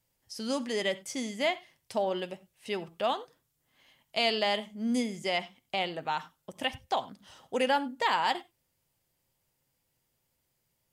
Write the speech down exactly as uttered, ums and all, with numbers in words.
Så då blir det tio, tolv, fjorton eller nio, elva och tretton. Och redan där